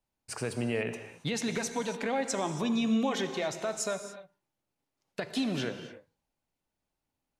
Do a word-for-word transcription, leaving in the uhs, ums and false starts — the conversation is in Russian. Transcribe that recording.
сказать, меняет. Если Господь открывается вам, вы не можете остаться таким же.